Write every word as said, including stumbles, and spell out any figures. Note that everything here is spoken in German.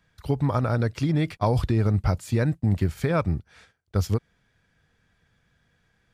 Gruppen an einer Klinik auch deren Patienten gefährden. Das wird